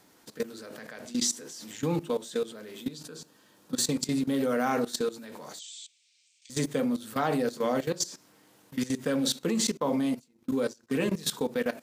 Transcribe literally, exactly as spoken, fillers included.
pelos atacadistas junto aos seus varejistas, no sentido de melhorar os seus negócios. Visitamos várias lojas, visitamos principalmente duas grandes cooperativas